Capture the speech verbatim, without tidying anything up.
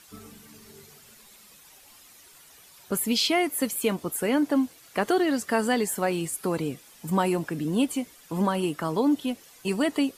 Посвящается всем пациентам, которые рассказали свои истории в моем кабинете, в моей колонке и в этой